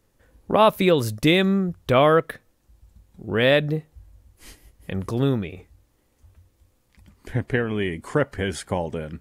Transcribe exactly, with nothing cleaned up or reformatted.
Ra feels dim, dark, red, and gloomy. Apparently a crip has called in.